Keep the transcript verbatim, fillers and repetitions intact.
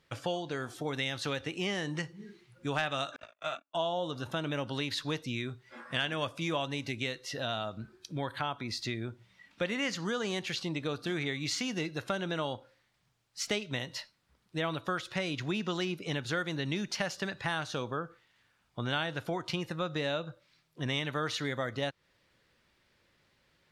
a folder for them. So at the end, you'll have a, a, all of the fundamental beliefs with you. And I know a few I'll need to get um, more copies to. But it is really interesting to go through here. You see the, the fundamental statement there on the first page. We believe in observing the New Testament Passover on the night of the fourteenth of Aviv and the anniversary of our death.